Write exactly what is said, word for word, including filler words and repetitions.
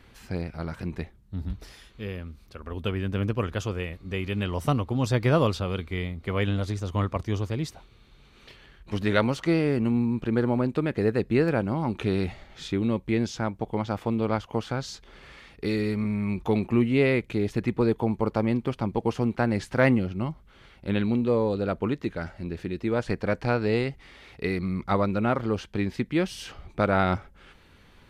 a la gente. Uh-huh. Eh, te lo pregunto evidentemente por el caso de, de Irene Lozano. ¿Cómo se ha quedado al saber que, que va a ir en las listas con el Partido Socialista? Pues digamos que en un primer momento me quedé de piedra, ¿no? Aunque si uno piensa un poco más a fondo las cosas, eh, concluye que este tipo de comportamientos tampoco son tan extraños, ¿no?, en el mundo de la política. En definitiva, se trata de eh, abandonar los principios para